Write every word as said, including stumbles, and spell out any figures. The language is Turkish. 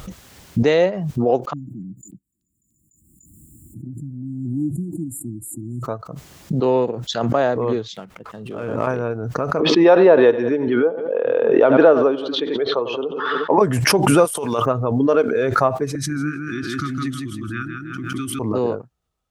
D. Volkan. Kanka. Doğru. Sen bayağı Doğru. biliyorsun hakikaten. Aynen, aynen aynen. Kanka işte yarı yarıya dediğim gibi. E, yani biraz daha üste çekmeye çalışıyorum. Ama çok güzel sorular kanka. Bunlar hep e, K P S S'de çıkabilecek sorular yani. Çok güzel sorular Doğru. yani.